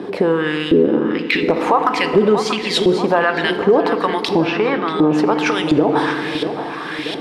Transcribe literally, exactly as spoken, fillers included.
Que, et que parfois, quand il y a deux dossiers qui sont aussi valables l'un que l'autre, comment trancher, ben, c'est pas toujours évident.